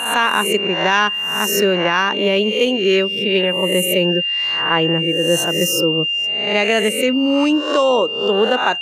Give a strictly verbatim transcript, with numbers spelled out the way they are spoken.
a se cuidar, a se olhar e a entender o que vem acontecendo aí na vida dessa pessoa. Queria agradecer muito toda a